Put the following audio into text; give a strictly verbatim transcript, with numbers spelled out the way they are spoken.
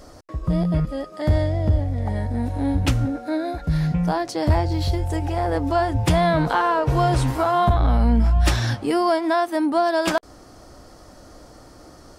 Thought you had your shit together, but damn, I was wrong. You ain't nothing but a